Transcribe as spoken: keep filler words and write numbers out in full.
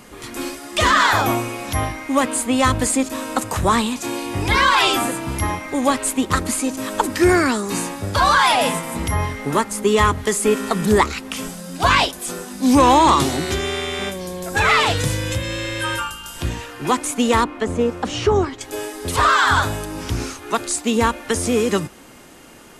Go! What's the opposite of quiet? Noise! What's the opposite of girls? Boys! What's the opposite of black? White! Wrong! Right! What's the opposite of short? Tall! What's the opposite of